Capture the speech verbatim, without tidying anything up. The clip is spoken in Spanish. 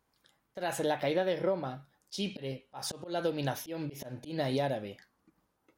Tras la caída de Roma, Chipre pasó por la dominación bizantina y árabe.